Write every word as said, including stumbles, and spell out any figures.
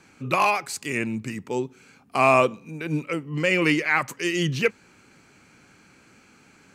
dark-skinned people, uh, mainly Af- Egypt.